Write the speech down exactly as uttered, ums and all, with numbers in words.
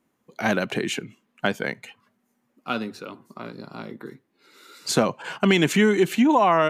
adaptation, I think. I think so. I I agree. So, I mean, if you if you are